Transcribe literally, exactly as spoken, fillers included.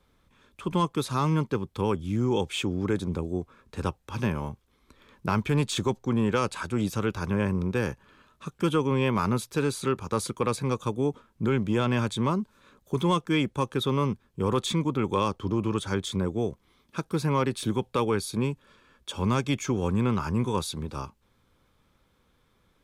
초등학교 사 학년 때부터 이유 없이 우울해진다고 대답하네요. 남편이 직업군인이라 자주 이사를 다녀야 했는데 학교 적응에 많은 스트레스를 받았을 거라 생각하고 늘 미안해하지만 고등학교에 입학해서는 여러 친구들과 두루두루 잘 지내고 학교 생활이 즐겁다고 했으니 전학이 주 원인은 아닌 것 같습니다.